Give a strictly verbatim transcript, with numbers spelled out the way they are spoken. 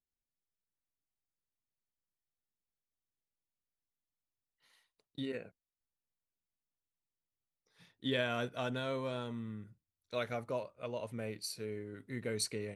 Yeah. Yeah, I, I know um like I've got a lot of mates who who go skiing